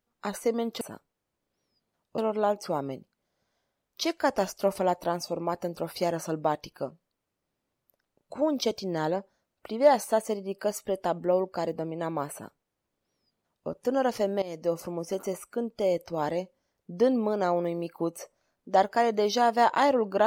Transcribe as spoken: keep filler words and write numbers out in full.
asemenea celorlalți oameni. Ce catastrofă l-a transformat într-o fiară sălbatică? Cu încetineală, privirea sa se ridică spre tabloul care domina masa. O tânără femeie de o frumusețe scânteietoare, dând mâna unui micuț, dar care deja avea aerul grav